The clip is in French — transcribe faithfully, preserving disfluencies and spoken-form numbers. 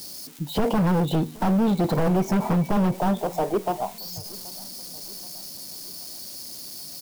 Jack Arlogi abuse de drogue et s'enfonce davantage dans sa dépendance.